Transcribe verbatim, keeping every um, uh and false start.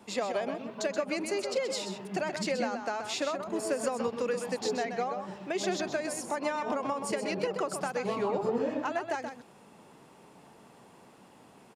Jeziorem, czego więcej chcieć w trakcie lata, w środku sezonu turystycznego. Myślę, że to jest wspaniała promocja nie tylko Starych Juch, ale tak